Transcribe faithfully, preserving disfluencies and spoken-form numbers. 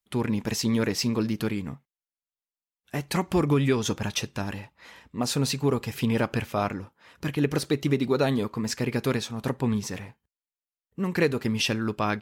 turni per signore Single di Torino. È troppo orgoglioso per accettare, ma sono sicuro che finirà per farlo, perché le prospettive di guadagno come scaricatore sono troppo misere. Non credo che Michel lo paghi,